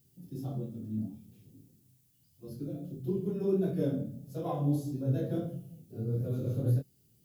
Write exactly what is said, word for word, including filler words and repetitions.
تسعة فاصلة ثمانية واحد. خلاص كده الطول كله قلنا كام؟ سبعة ونص، يبقى ده كام؟ ثلاثة خمسة.